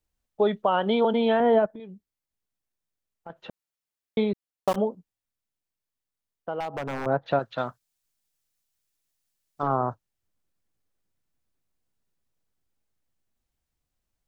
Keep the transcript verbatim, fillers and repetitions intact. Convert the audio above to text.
कोई पानी वानी है या फिर अच्छा समुद्र तालाब बना हुआ है, अच्छा अच्छा। हाँ